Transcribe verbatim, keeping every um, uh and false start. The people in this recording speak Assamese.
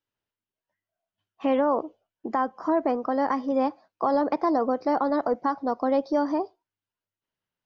হেৰ', ডাকঘৰ বেংকলৈ আহিলে কলম এটা লগত লৈ অনাৰ অভ্যাস নকৰে কিয় হে?